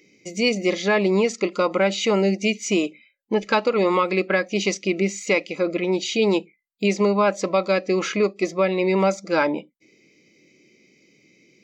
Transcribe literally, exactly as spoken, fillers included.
Здесь держали несколько обращенных детей, над которыми могли практически без всяких ограничений измываться богатые ушлепки с больными мозгами.